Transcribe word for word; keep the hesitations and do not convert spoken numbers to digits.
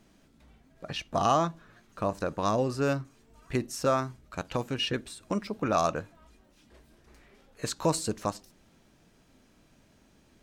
Bei Spar kauft er Brause, Pizza, Kartoffelchips und Schokolade. Es kostet fast